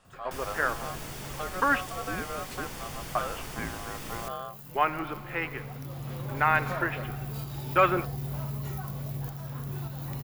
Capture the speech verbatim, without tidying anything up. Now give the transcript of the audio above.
of the pyramid. First, one who's a pagan, non-Christian, doesn't